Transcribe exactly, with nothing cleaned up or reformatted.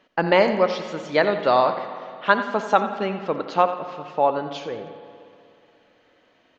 A man watches his yellow dog hunt for something from the top of a fallen tree.